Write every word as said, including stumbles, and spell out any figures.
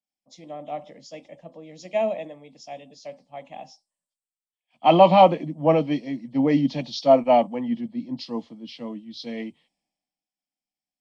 to non-doctors like a couple years ago, and then we decided to start the podcast. I love how the, one of the the way you tend to start it out when you do the intro for the show, you say,